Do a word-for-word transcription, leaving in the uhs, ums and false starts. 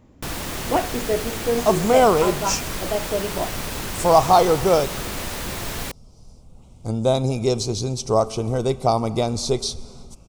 What is the difference of marriage for a higher good? And then he gives his instruction. Here they come again, six